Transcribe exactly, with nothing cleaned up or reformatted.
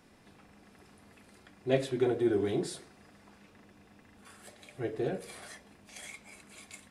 Next we're going to do the wings right there.